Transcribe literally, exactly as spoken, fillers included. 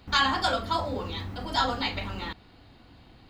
อ่ะแล้วถ้าเกิดรถเข้าอู่เนี้ยแล้วกูจะเอารถไหนไปทำงาน